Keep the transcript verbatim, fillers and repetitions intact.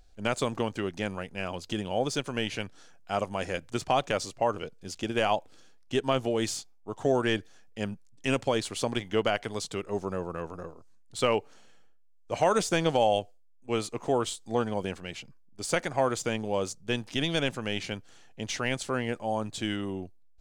And that's what I'm going through again right now, is getting all this information out of my head. This podcast is part of it, is get it out, get my voice recorded, and in a place where somebody can go back and listen to it over and over and over and over. So the hardest thing of all was, of course, learning all the information. The second hardest thing was then getting that information and transferring it on to